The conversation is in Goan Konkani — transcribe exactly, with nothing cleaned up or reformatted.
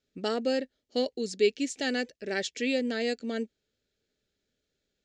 बाबर हो उझबेकिस्तानांत राष्ट्रीय नायक मान